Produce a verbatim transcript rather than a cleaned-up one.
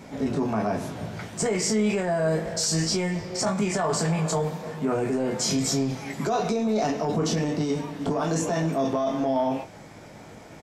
into my life。这也是一个时间，上帝在我生命中有了一个奇迹。God gave me an opportunity to understand about more